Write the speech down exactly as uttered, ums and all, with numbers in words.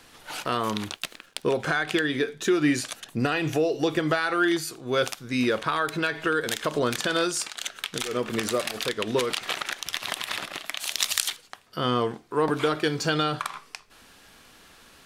um, little pack here. You get two of these nine volt looking batteries with the uh, power connector and a couple antennas. I'm going to go and open these up and we'll take a look. Uh, rubber duck antenna.